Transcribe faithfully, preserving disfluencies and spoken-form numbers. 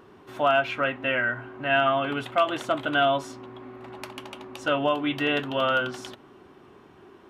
flash right there. Now, it was probably something else. So what we did was